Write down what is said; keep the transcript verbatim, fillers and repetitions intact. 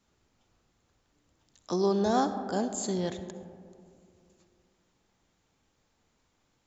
луна концерт